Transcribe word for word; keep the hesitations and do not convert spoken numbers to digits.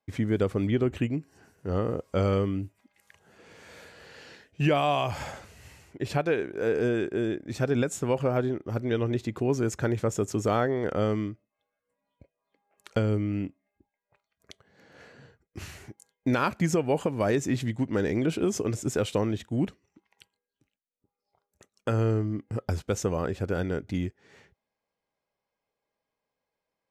wie viel wir davon wiederkriegen. Ja, ähm, ja, ich hatte, äh, ich hatte letzte Woche hatte, hatten wir noch nicht die Kurse. Jetzt kann ich was dazu sagen. Ähm, ähm, nach dieser Woche weiß ich, wie gut mein Englisch ist, und es ist erstaunlich gut. Ähm, also das Beste war, ich hatte eine, die